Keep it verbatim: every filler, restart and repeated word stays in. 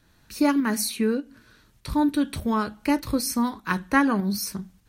Pierre Massieu, trente-trois, quatre cents à Talence